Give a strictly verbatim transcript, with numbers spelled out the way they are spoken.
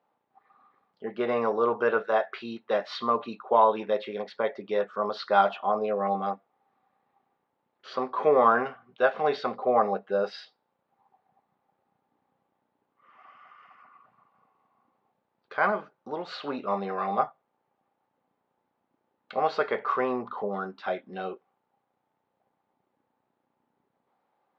You're getting a little bit of that peat, that smoky quality that you can expect to get from a Scotch on the aroma. Some corn, definitely some corn with this. Kind of a little sweet on the aroma. Almost like a cream corn type note.